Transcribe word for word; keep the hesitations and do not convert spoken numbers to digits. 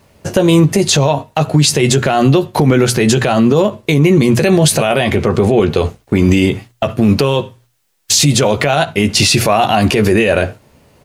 esattamente ciò a cui stai giocando, come lo stai giocando, e nel mentre mostrare anche il proprio volto. Quindi appunto si gioca e ci si fa anche vedere.